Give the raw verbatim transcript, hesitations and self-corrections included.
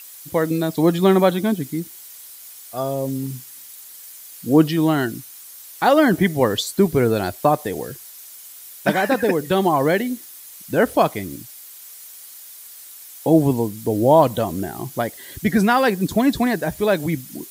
part in that. So what'd you learn about your country, Keith? Um, what'd you learn? I learned people are stupider than I thought they were. Like, I thought they were dumb already. They're fucking over the, the wall dumb now. Like, because now, like, in twenty twenty, I feel like we